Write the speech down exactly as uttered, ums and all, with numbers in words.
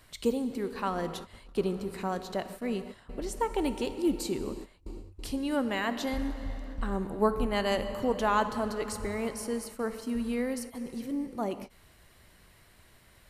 Getting through college, getting through college debt-free, what is that going to get you to? Can you imagine um, working at a cool job, tons of experiences for a few years, and even like